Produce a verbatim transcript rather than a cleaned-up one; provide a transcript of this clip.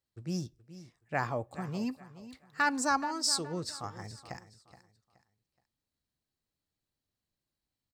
بی رها کنیم همزمان سقوط خواهند کرد.